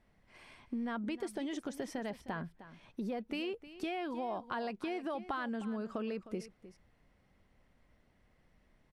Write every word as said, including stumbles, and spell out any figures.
Να μπείτε στο News είκοσι τέσσερα επτά, γιατί, γιατί και εγώ, αλλά και εδώ ο Πάνος μου, ο ηχολήπτης,